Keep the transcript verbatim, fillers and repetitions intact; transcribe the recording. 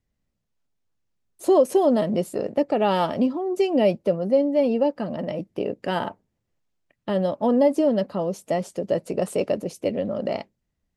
そう、そうなんです。だから、日本人が行っても全然違和感がないっていうか、あの、同じような顔した人たちが生活してるので。